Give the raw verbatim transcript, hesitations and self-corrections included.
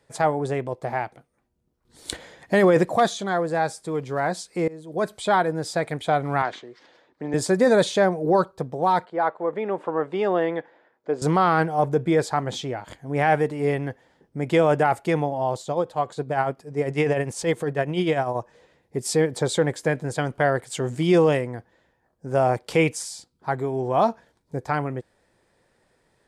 That's how it was able to happen. Anyway, the question I was asked to address is, what's pshat in the second pshat in Rashi? I mean, this idea that Hashem worked to block Yaakov Avinu from revealing the Zman of the Bias HaMashiach. And we have it in Megillah Daf Gimel also. It talks about the idea that in Sefer Daniel, it's to a certain extent in the seventh parak, it's revealing the Kates HaGeula, the time when